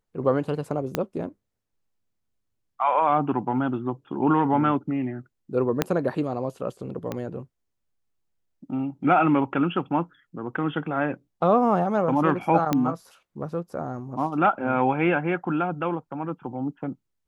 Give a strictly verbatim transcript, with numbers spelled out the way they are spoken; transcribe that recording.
أربعمية وتلاتة سنة بالظبط يعني. اه اه قعدوا أربعمية بالظبط، قولوا أربعمية واتنين يعني. ده أربعمية سنة جحيم على مصر أصلا، أربعمية دول. مم. لا انا ما بتكلمش في مصر، انا بتكلم بشكل عام. اه يا عم أنا استمر بحسبك بتسأل عن الحكم. مصر، بحسبك بتسأل عن اه مصر. لا، آه، وهي هي كلها الدولة استمرت أربعمية سنة.